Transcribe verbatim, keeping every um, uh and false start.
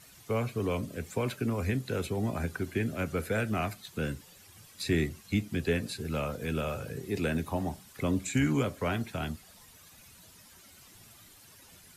spørgsmål om, at folk skal nå at hente deres unger og have købt ind, og være færdig med aftensmaden til Hit med Dans, eller, eller et eller andet kommer. klokken tyve er primetime.